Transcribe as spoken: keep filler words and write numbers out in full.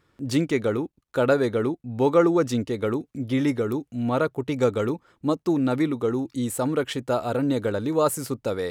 ಜಿಂಕೆಗಳು, ಕಡವೆಗಳು, ಬೊಗಳುವ ಜಿಂಕೆಗಳು, ಗಿಳಿಗಳು, ಮರಕುಟಿಗಗಳು ಮತ್ತು ನವಿಲುಗಳು ಈ ಸಂರಕ್ಷಿತ ಅರಣ್ಯಗಳಲ್ಲಿ ವಾಸಿಸುತ್ತವೆ.